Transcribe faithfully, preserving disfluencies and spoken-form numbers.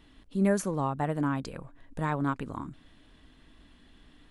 He knows the law better than I do, but I will not be long.